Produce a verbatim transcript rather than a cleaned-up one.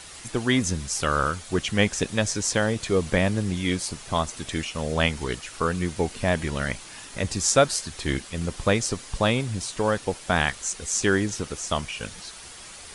The reason, sir, which makes it necessary to abandon the use of constitutional language for a new vocabulary, and to substitute in the place of plain historical facts a series of assumptions.